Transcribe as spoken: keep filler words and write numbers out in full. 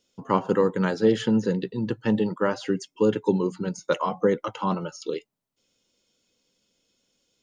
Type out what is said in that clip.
nonprofit organizations, and independent grassroots political movements that operate autonomously.